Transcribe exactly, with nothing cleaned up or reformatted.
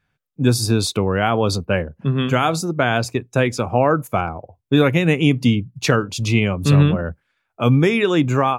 This is his story. I wasn't there. Mm-hmm. Drives to the basket, takes a hard foul. He's like in an empty church gym somewhere. Mm-hmm. Immediately drop